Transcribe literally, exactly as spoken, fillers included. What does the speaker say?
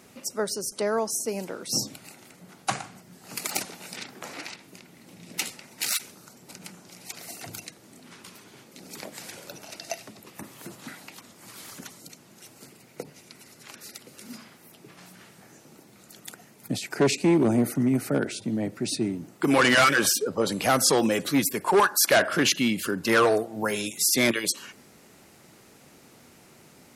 versus Daryl Sanders. Mister Krischke, we'll hear from you first. You may proceed. Good morning, Your Honors. Opposing counsel, may it please the Court. Scott Krischke for Daryl Ray Sanders.